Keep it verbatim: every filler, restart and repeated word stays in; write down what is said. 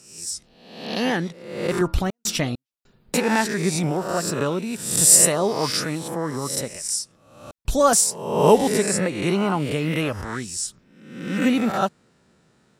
And if your plans change, Ticketmaster gives you more flexibility to sell or transfer your tickets. Plus, mobile tickets make getting in on game day a breeze. You can even cut